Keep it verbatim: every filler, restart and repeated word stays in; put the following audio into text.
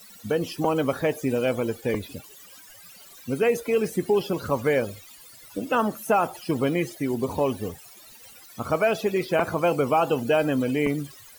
בין שמונה וחצי לרבע לתשע. וזה הזכיר לי סיפור של חבר, אומנם קצת שוביניסטי ובכל זאת. החבר שלי שהיה חבר בוועד עובדי הנמלים,